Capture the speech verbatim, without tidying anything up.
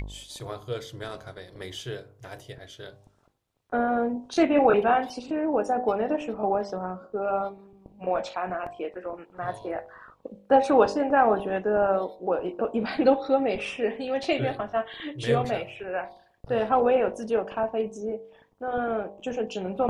喜欢喝什么样的咖啡？美式、拿铁还是？嗯，这边我一般其实我在国内的时候，我喜欢喝抹茶拿铁这种拿铁。哦，但是我现在我觉得我一般都喝美式，因为这边好像只有美式。对，然后我也有自己有咖啡机，那就是只能做